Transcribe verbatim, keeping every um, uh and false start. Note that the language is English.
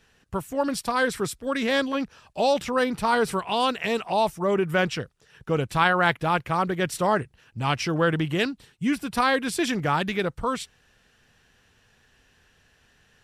Performance tires for sporty handling, all-terrain tires for on- and off-road adventure. Go to Tire Rack dot com to get started. Not sure where to begin? Use the Tire Decision Guide to get a person.